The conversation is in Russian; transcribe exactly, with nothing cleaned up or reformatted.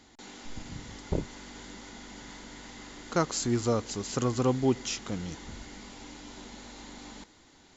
как связаться с разработчиками